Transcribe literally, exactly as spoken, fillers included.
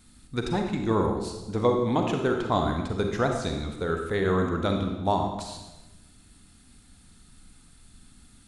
The Tyche girls devote much of their time to the dressing of their fair and redundant locks.